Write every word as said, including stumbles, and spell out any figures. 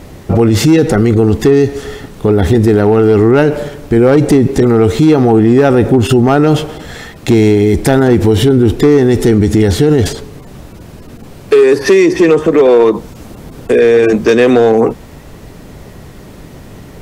La policía también con ustedes, con la gente de la Guardia Rural, pero hay te tecnología, movilidad, recursos humanos que están a disposición de ustedes en estas investigaciones. Eh, sí, sí, nosotros eh, tenemos